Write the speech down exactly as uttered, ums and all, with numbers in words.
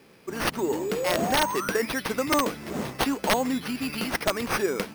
To school and math adventure to the moon. Two all-new D V Ds coming soon.